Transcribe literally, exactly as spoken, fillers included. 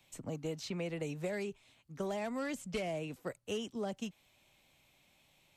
Recently did. She made it a very glamorous day for eight lucky